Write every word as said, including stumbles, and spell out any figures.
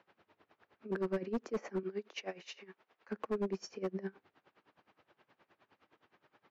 Говорите со мной чаще. Как вам беседа?